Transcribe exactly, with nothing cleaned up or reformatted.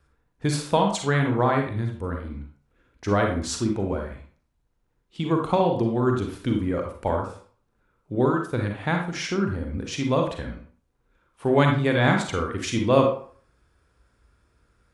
His thoughts ran riot in his brain, driving sleep away. He recalled the words of Thuvia of Barth, words that had half assured him that she loved him. For when he had asked her if she loved